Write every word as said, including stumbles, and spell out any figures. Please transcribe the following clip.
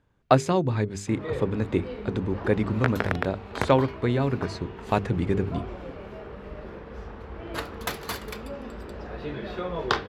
ꯑꯁꯥꯎꯕ ꯍꯥꯏꯕꯁꯤ ꯑꯐꯕ ꯅꯠꯇꯦ, ꯑꯗꯨꯕꯨ ꯀꯔꯤꯒꯨꯝꯕ ꯃꯇꯝꯗ ꯁꯥꯎꯔꯛꯄ ꯌꯥꯎꯔꯒꯁꯨ ꯐꯥꯊꯕꯤꯒꯗꯕꯅꯤ꯫